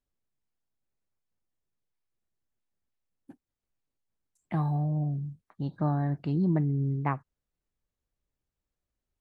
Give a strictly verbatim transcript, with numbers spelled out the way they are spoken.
Ồ, vậy còn kiểu như mình đọc